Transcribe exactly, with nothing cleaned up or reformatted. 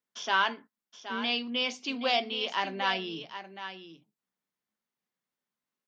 Llan, neu wnest ti wenu arna i?